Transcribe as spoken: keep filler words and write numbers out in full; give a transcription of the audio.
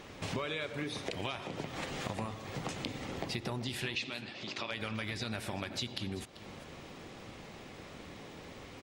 Bon allez, à plus. Au revoir. Au revoir. C'est Andy Fleischmann. Il travaille dans le magasin d'informatique qui nous...